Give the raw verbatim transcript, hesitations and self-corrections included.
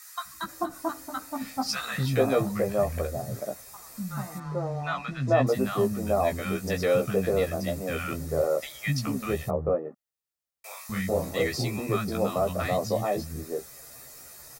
真的真要回来了。那我们就直接进到我们的那个这节课本的念经的第一个桥段，我们第一个新闻嘛，讲到说埃及人，